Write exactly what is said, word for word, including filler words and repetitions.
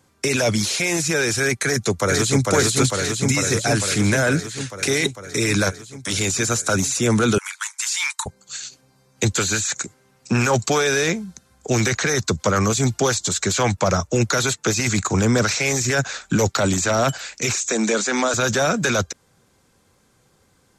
Eh, la vigencia de ese decreto para esos impuestos para esos dice al final que eh, la vigencia es hasta diciembre del dos mil veinticinco. Entonces, no puede un decreto para unos impuestos que son para un caso específico, una emergencia localizada, extenderse más allá de la